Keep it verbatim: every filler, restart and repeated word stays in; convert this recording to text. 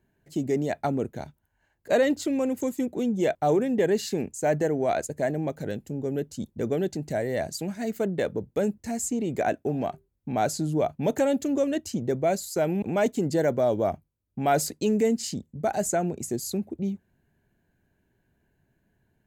ke gani a Amurka. Ƙarancin manufofin ƙungiya a wurin da rashin sadarwa a tsakanin makarantun gwamnati da gwamnatin tarayya sun haifar da babban tasiri ga al'umma masu zuwa. Makarantun gwamnati da ba su samu makin jarabawa masu inganci ba a samun isassun kuɗi